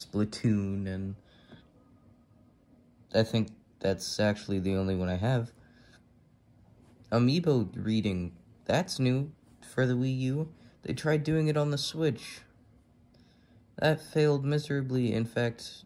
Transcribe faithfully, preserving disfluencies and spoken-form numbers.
Splatoon, and I think that's actually the only one I have. Amiibo reading, that's new for the Wii U. They tried doing it on the Switch. That failed miserably. In fact,